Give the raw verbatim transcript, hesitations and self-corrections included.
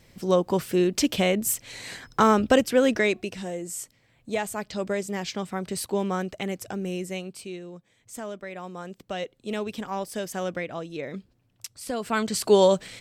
local food to kids. Um, but it's really great because, yes, October is National Farm to School Month, and it's amazing to celebrate all month. But, you know, we can also celebrate all year. So Farm to School